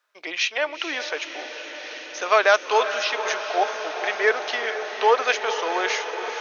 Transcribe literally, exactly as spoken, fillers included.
O Genshin é muito isso, é tipo, você vai olhar todos os tipos de corpo, primeiro que todas as pessoas